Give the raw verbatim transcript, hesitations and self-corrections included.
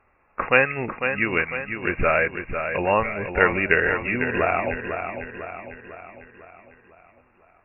Quen Yuan reside along with their leader Yu Lao.